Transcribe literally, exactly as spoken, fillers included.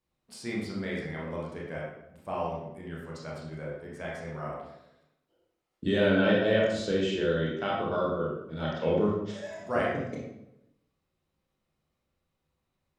Seems amazing. I would love to take that follow in your footsteps and do that exact same route. Yeah, and I, I have to say, Sherry, Copper Harbor in October. Right.